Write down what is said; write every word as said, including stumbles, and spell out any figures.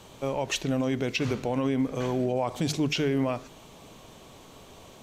opština Novi Bečej, da ponovim, u ovakvim slučajevima